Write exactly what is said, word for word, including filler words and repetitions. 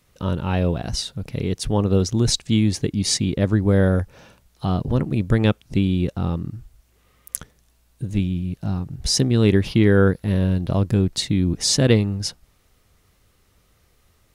on iOS. Okay, it's one of those list views that you see everywhere. Uh, why don't we bring up the um, the um, simulator here, and I'll go to Settings.